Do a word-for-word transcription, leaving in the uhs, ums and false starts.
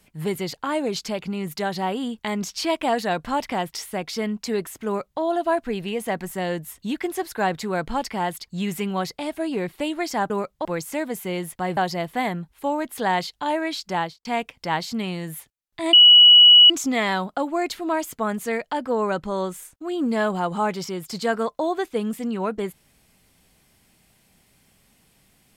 Visit irish tech news dot I E and check out our podcast section to explore all of our previous episodes. You can subscribe to our podcast using whatever your favourite app or, or service is by .fm forward slash Irish dash tech dash news. And now, a word from our sponsor, Agorapulse. We know how hard it is to juggle all the things in your business.